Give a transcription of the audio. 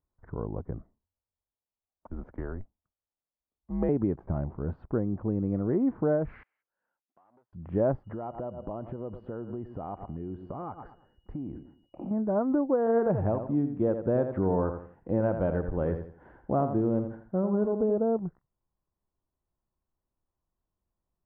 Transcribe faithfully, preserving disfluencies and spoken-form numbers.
We're looking. Is it scary? Maybe it's time for a spring cleaning and refresh. Just dropped a bunch of absurdly soft new socks, tees, and underwear to help you get that drawer in a better place while doing a little bit of